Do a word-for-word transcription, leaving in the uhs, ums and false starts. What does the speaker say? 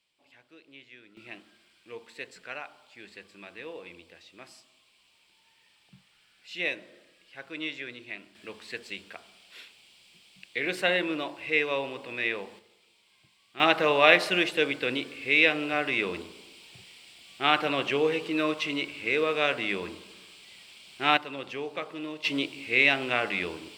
ひゃくにじゅうにへんろくせつからきゅうせつまでをお読みいたします。詩編ひゃくにじゅうにへんろくせつ以下。エルサレムの平和を求めよう。あなたを愛する人々に平安があるように。あなたの城壁のうちに平和があるように。あなたの城郭のうちに平安があるように。